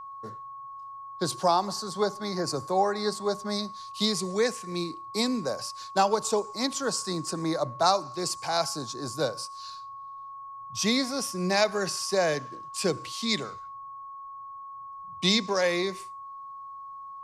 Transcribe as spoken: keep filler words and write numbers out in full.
His promise is with me. His authority is with me. He's with me in this. Now, what's so interesting to me about this passage is this. Jesus never said to Peter, be brave,